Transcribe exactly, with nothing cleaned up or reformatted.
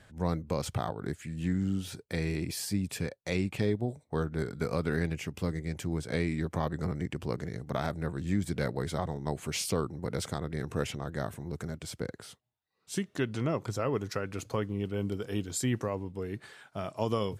run bus powered. If you use a C to A cable where the, the other end that you're plugging into is A, you're probably going to need to plug it in. But I have never used it that way, so I don't know for certain. But that's kind of the impression I got from looking at the specs. See, good to know, because I would have tried just plugging it into the A to C probably. Uh, although